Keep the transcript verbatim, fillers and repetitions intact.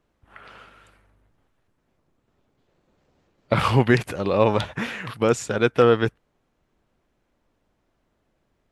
هو بيتقل اه ب- بس يعني انت ما بت...